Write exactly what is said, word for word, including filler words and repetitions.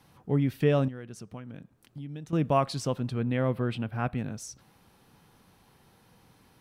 or you fail and you're a disappointment. You mentally box yourself into a narrow version of happiness.